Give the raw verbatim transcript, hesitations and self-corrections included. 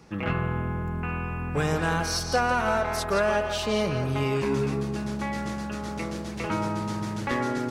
When I start scratching you,